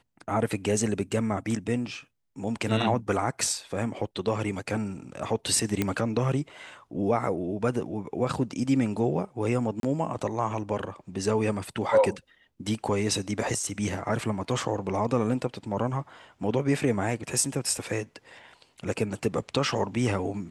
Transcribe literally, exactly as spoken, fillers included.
عارف الجهاز اللي بتجمع بيه البنج؟ ممكن انا اقعد امم. بالعكس، فاهم، احط ظهري مكان، احط صدري مكان ظهري، وأع- وبدأ واخد ايدي من جوه وهي مضمومه اطلعها لبره بزاويه مفتوحه اه. كده. دي كويسه، دي بحس بيها، عارف لما تشعر بالعضله اللي انت بتتمرنها، الموضوع بيفرق معاك، بتحس ان انت بتستفاد. لكن تبقى بتشعر بيها